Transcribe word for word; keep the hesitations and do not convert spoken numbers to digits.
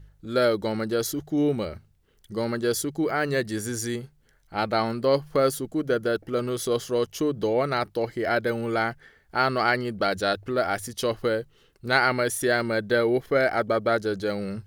Le gɔmedzesukuwo me, gɔmedzesuku anye dzizizi, aɖaŋudɔ ƒe sukudede kple nusɔsrɔ̃ tso dɔwɔna tɔxɛ aɖe ŋu la anɔ anyi gbadza kple asitsɔƒe na ame sia ame ɖe woƒe agbagba dzedze ŋu.